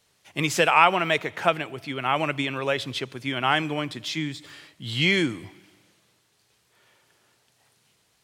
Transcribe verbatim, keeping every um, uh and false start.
And he said, I want to make a covenant with you, and I want to be in relationship with you, and I'm going to choose you.